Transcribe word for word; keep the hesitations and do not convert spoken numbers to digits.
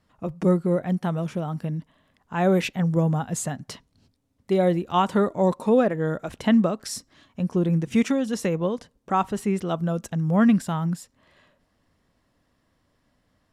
of Burgher and Tamil Sri Lankan, Irish and Roma ascent. They are the author or co-editor of ten books, including The Future is Disabled, Prophecies, Love Notes, and Mourning Songs,